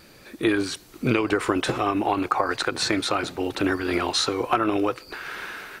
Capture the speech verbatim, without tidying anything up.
is no different um, on the car. It's got the same size bolt and everything else. So I don't know what